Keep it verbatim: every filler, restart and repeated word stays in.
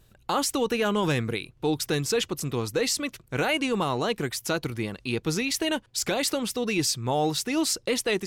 astotajā novembrī, pulksten sešpadsmitos desmit, raidījumā Laikraksts ceturtdiena iepazīstina skaistuma studijas Mola stils estētiskā